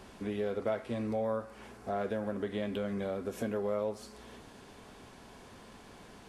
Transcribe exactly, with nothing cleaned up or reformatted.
the uh, the back end more. Uh, then we're going to begin doing the, the fender wells.